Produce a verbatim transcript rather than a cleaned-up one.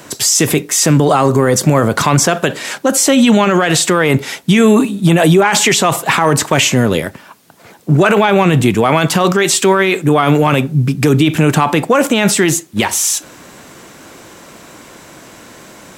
specific symbol allegory. It's more of a concept. But let's say you want to write a story and you, you know, you asked yourself Howard's question earlier. What do I want to do? Do I want to tell a great story? Do I want to be, go deep into a topic? What if the answer is yes?